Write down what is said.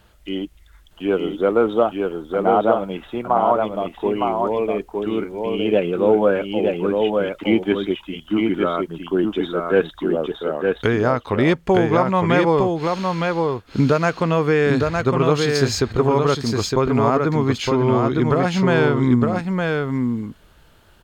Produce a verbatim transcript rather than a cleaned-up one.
i Jeruzaleza, nadamo ni svima onima koji vole tur mira, jer ovo je trideseti jubilarni koji će se desiti u Australiji. E, jako lijepo, uglavnom evo, uglavnom evo, da nakon ove dobrodošlice se prvo obratim gospodinu Ademoviću. Ibrahime, Ibrahime,